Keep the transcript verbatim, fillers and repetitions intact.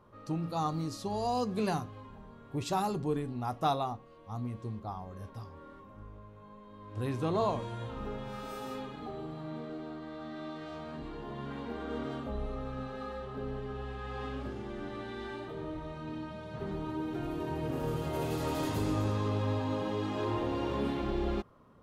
तुमकां आमी सगल्यांक खुशाल बरी नातालां आमी तुमकां आवडटा. Praise the Lord.